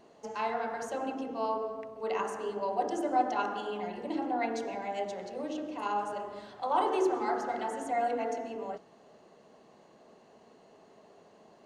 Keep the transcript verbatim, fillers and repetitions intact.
I remember so many people would ask me, well, what does the red dot mean? Are you going to have an arranged marriage? Or do you worship cows? And a lot of these remarks weren't necessarily meant to be malicious.